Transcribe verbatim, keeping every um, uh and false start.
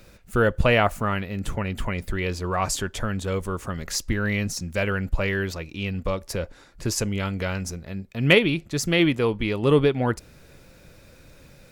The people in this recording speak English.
for a playoff run in twenty twenty-three as the roster turns over from experienced and veteran players like Ian Book to to some young guns, and and, and maybe, just maybe, there'll be a little bit more t-